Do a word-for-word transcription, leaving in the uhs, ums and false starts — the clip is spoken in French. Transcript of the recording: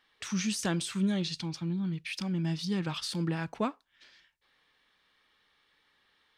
tout juste à me souvenir et que j'étais en train de me dire « Mais putain, mais ma vie, elle va ressembler à quoi ?»